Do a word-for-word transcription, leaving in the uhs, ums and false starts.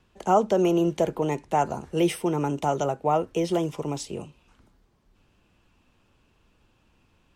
altament interconnectada, l'eix fonamental de la qual és la informació.